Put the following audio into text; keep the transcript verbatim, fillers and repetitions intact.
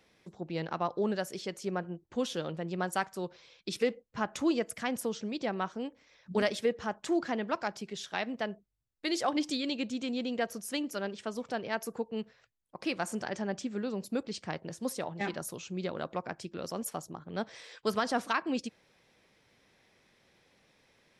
probieren, aber ohne, dass ich jetzt jemanden pushe. Und wenn jemand sagt so, ich will partout jetzt kein Social Media machen mhm. oder ich will partout keine Blogartikel schreiben, dann bin ich auch nicht diejenige, die denjenigen dazu zwingt, sondern ich versuche dann eher zu gucken, okay, was sind alternative Lösungsmöglichkeiten? Es muss ja auch nicht ja. jeder Social Media oder Blogartikel oder sonst was machen, ne? Wo es manchmal fragen mich die